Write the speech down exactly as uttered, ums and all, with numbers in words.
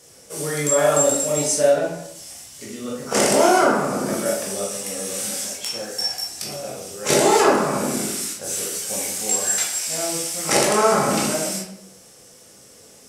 Were you right on the twenty-seven? Did you look at that? I forgot to look when you were looking at that chart. I thought that was right. That's what it was twenty-four. That was twenty-seven.